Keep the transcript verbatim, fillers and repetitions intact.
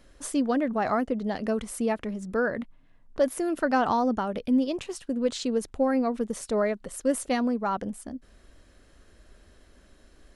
Elsie wondered why Arthur did not go to see after his bird, but soon forgot all about it in the interest with which she was poring over the story of the Swiss Family Robinson.